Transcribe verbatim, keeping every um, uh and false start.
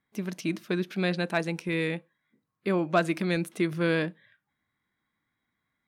divertido. Foi dos primeiros natais em que eu basicamente tive